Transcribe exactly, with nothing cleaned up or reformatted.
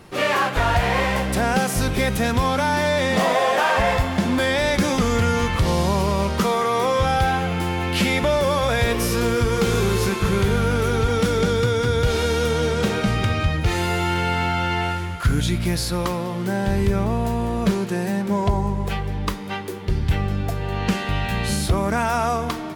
助けてもらえ巡る心は希望へ続くくじけそうな夜でも空を